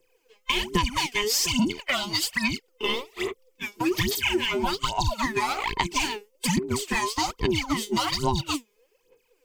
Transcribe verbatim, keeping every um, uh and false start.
And to make a scene on the street, we just ran away over there. Again, Jack was dressed up and he was not